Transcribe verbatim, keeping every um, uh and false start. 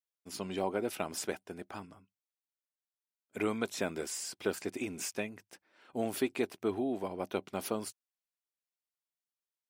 som jagade fram svetten i pannan. Rummet kändes plötsligt instängt och hon fick ett behov av att öppna fönstret.